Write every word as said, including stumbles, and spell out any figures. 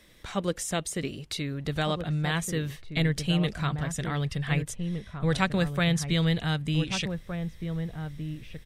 public subsidy to develop public a massive entertainment complex in Arlington Heights. And we're talking with Fran Spielman of the Chi-